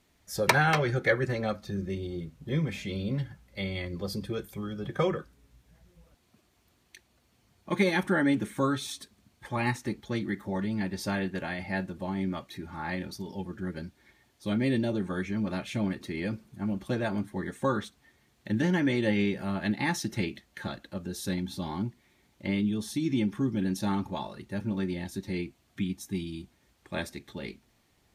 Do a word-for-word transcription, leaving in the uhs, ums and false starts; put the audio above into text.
So now we hook everything up to the new machine and listen to it through the decoder. Okay, after I made the first plastic plate recording, I decided that I had the volume up too high and it was a little overdriven. So I made another version without showing it to you. I'm going to play that one for you first. And then I made a uh, an acetate cut of this same song, and you'll see the improvement in sound quality. Definitely the acetate beats the plastic plate.